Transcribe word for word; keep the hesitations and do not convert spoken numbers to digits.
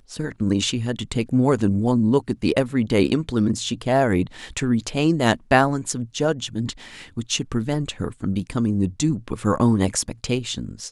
Certainly she had to take more than one look at the everyday implements she carried to retain that balance of judgment which should prevent her from becoming the dupe of her own expectations.